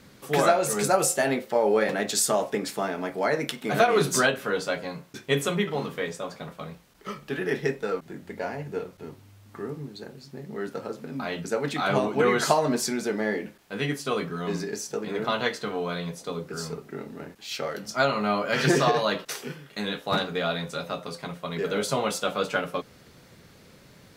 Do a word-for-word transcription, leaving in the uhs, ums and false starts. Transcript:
Because I was because I was standing far away and I just saw things flying. I'm like, why are they kicking? I thought onions? It was bread for a second. It hit some people in the face. That was kind of funny. Did it hit the the, the guy the the groom? Is that his name? Where's the husband? I, is that what you call? I, what do you was, call him as soon as they're married? I think it's still the groom. Is it it's still the in groom? In the context of a wedding, it's still the groom. It's still the groom, right? Shards. I don't know. I just saw like and it fly into the audience. I thought that was kind of funny, yeah. But there was so much stuff I was trying to focus.